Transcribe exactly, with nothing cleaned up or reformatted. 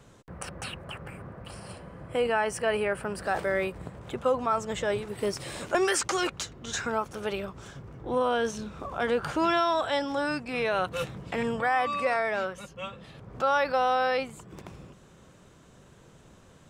Hey guys, Scotty here from Skyberry. Two Pokemon I was gonna show you because I misclicked to turn off the video. Was Articuno and Lugia and Red Gyarados. Bye guys.